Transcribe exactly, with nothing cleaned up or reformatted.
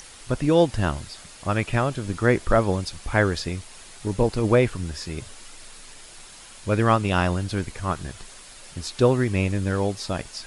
But the old towns, on account of the great prevalence of piracy, were built away from the sea, whether on the islands or the continent, and still remain in their old sites.